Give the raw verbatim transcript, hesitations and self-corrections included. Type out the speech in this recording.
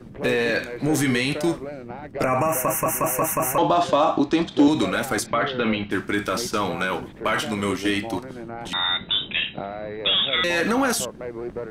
é, movimento para abafar, abafar o tempo todo, né? Faz parte da minha interpretação, né? Parte do meu jeito de... É, não é só